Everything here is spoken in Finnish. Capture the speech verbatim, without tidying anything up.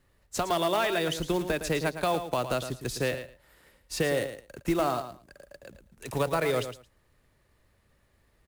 Samalla lailla, jos sä tuntee, että se ei saa kauppaa taas sitten se, se tila, kuka tarjoaa